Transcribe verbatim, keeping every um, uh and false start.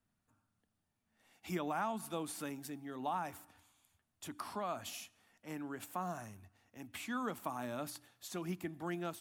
He allows those things in your life to crush and refine and purify us so he can bring us